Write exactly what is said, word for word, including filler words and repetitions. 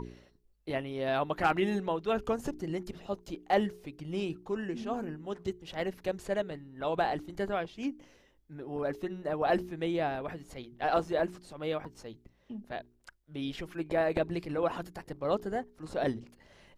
يعني هما كانوا عاملين الموضوع الكونسبت اللي انت بتحطي ألف جنيه كل شهر لمدة مش عارف كام سنة، من اللي هو بقى ألفين وتلاتة وعشرين و2000 وألف ومية واحد وتسعين، قصدي ألف وتسعمية واحد وتسعين. فبيشوف لك جاب لك اللي هو حاطط تحت البلاطة ده فلوسه قلت.